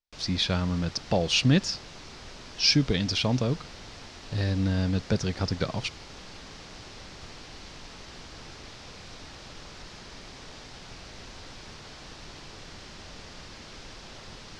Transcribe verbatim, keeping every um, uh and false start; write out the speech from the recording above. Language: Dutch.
Die samen met Paul Smit. Super interessant ook. En uh, met Patrick had ik de afspraak.